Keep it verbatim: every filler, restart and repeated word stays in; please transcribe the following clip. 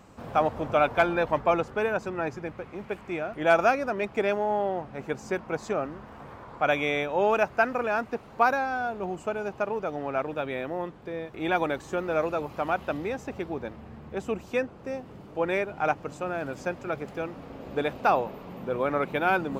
Estamos junto al alcalde Juan Pablo Esperen haciendo una visita inspectiva y la verdad que también queremos ejercer presión para que obras tan relevantes para los usuarios de esta ruta como la ruta Piedemonte y la conexión de la ruta Costa Mar también se ejecuten. Es urgente poner a las personas en el centro de la gestión del Estado, del gobierno regional, del